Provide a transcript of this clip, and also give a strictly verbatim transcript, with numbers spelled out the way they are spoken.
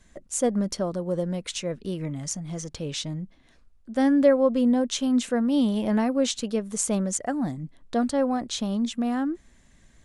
said Matilda with a mixture of eagerness and hesitation. "Then there will be no change for me, and I wish to give the same as Ellen. Don't I want change, ma'am?"